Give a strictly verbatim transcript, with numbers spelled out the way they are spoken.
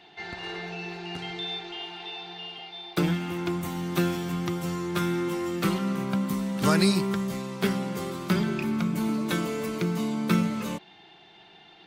ध्वनि